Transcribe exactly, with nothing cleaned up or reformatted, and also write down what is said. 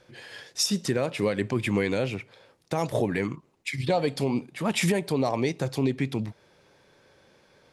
Si t'es là, tu vois, à l'époque du Moyen-Âge, t'as un problème. Tu viens avec ton, tu vois, tu viens avec ton armée, t'as ton épée, ton bouclier.